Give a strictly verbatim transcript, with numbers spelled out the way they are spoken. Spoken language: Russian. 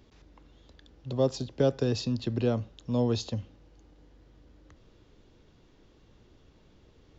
двадцать пятое сентября новости